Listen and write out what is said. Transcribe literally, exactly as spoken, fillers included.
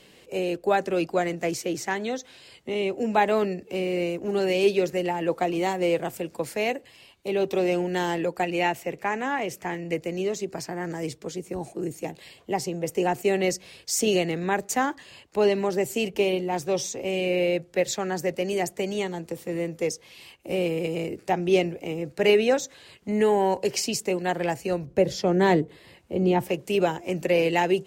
eh, cuatro y cuarenta y seis años, eh, un varón, eh, uno de ellos de la localidad de Rafelcofer, el otro de una localidad cercana, están detenidos y pasarán a disposición judicial. Las investigaciones siguen en marcha. Podemos decir que las dos eh, personas detenidas tenían antecedentes eh, también eh, previos. No existe una relación personal eh, ni afectiva entre la víctima